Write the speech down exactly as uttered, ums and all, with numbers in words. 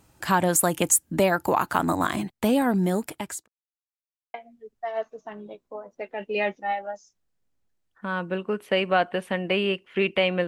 avocados like it's their guac on the line. They are milk experts. तो Sunday को ऐसे कर लिया जाए बस। हाँ बिल्कुल सही बात है, संडे ही एक फ्री टाइम